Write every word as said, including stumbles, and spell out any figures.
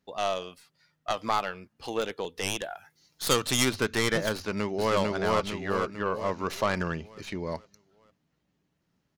of of modern political data. So to use the data as the new oil the new analogy, oil, you're, new you're oil, a refinery, if you will.